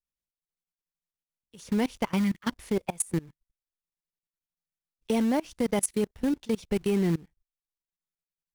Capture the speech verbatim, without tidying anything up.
Ich möchte einen Apfel essen. Er möchte, dass wir pünktlich beginnen.